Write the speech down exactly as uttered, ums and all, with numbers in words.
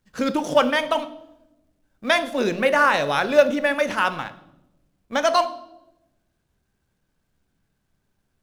คือทุกคนแม่งต้องแม่งฝืนไม่ได้อะวะเรื่องที่แม่งไม่ทำอ่ะแม่งก็ต้อง